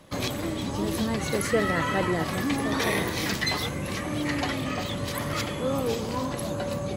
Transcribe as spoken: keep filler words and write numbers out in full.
Ini spesial ya, hadiah.